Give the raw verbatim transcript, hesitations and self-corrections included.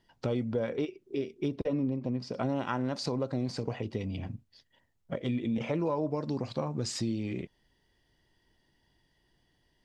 طيب ايه ايه ايه تاني اللي انت نفسك؟ انا عن نفسي اقول لك انا نفسي اروح ايه تاني يعني. اللي اللي حلو قوي برضو رحتها بس